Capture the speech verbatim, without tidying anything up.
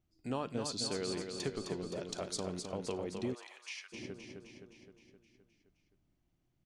Not necessarily typical of that taxon, although I do.